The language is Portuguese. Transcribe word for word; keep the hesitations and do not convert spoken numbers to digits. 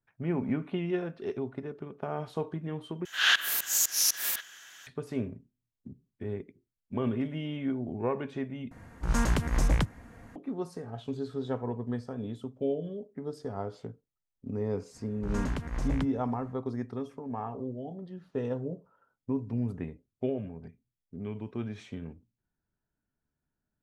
Meu, eu queria eu queria perguntar a sua opinião sobre tipo assim, eh, mano, ele o Robert, ele o que você acha, não sei se você já parou pra pensar nisso, como que você acha, né, assim, que a Marvel vai conseguir transformar o Homem de Ferro no Doomsday? Como, velho? No Doutor Destino.